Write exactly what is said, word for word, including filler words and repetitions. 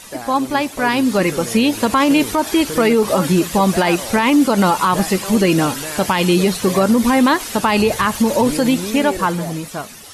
पम्पलाई prime गरेपछि तपाईले प्रत्येक प्रयोग अघि पम्पलाई प्राइम गर्न आवश्यक हुँदैन। तपाईले यस्तो गर्नुभएमा तपाईले आफ्नो औषधि खेर फाल्नुहुनेछ।